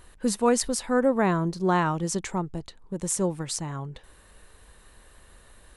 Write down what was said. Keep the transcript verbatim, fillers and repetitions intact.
whose voice was heard around loud as a trumpet with a silver sound.